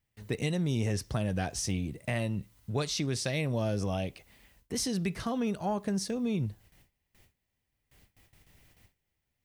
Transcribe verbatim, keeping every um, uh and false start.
The enemy has planted that seed. And what she was saying was like, this is becoming all consuming.